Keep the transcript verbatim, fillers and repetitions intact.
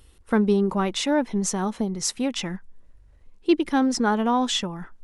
From being quite sure of himself and his future, he becomes not at all sure